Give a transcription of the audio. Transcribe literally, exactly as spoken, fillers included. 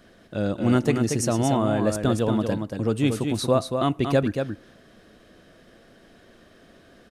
euh, on, on intègre nécessairement, nécessairement euh, l'aspect environnemental. environnemental. Aujourd'hui, il faut qu'on soit, soit impeccable. impeccable